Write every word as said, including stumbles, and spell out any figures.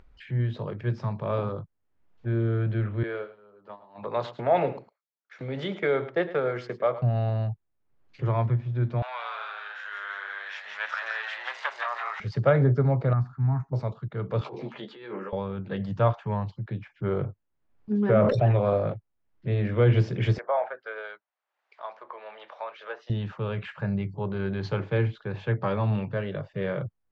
pu ça aurait pu être sympa, heu, de de jouer, heu, d'un d'un instrument donc je me dis que peut-être, heu, je sais pas, quand j'aurai un peu plus de temps, heu, je je m'y mettrai je m'y mettrai bien. Je je sais pas exactement quel instrument, je pense un truc, heu, pas trop compliqué, heu, genre, heu, de la guitare, tu vois? Un truc que tu peux tu peux Ouais. apprendre, heu, mais je ouais, je sais je sais pas en fait, heu, un peu comment m'y prendre. Je sais pas s'il faudrait que je prenne des cours de de solfège parce que je sais que par exemple mon père il a fait, heu